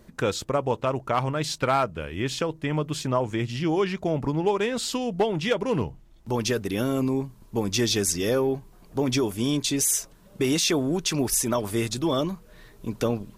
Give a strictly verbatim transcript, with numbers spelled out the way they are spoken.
para botar o carro na estrada. Este é o tema do Sinal Verde de hoje com o Bruno Lourenço. Bom dia, Bruno. Bom dia, Adriano. Bom dia, Gesiel. Bom dia, ouvintes. Bem, este é o último Sinal Verde do ano, então